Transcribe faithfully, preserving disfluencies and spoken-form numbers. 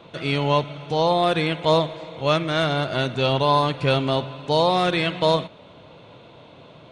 والطارق وما أدراك ما الطارق